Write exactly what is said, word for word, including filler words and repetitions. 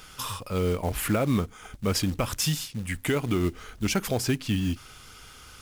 euh, en flammes, bah, c'est une partie du cœur de, de chaque Français qui